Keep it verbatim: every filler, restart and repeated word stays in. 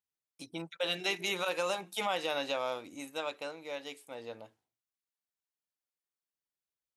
İkinci bölümde bir bakalım kim ajan acaba? İzle bakalım göreceksin ajanı.